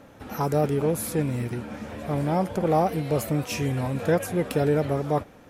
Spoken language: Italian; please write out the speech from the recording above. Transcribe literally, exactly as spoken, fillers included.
Ha dadi rossi e neri, a un altro l'ha il bastoncino, a un terzo gli occhiali e la barba